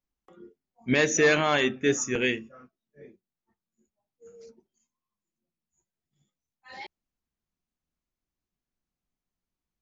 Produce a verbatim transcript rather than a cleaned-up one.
Mais ses rangs étaient serrés.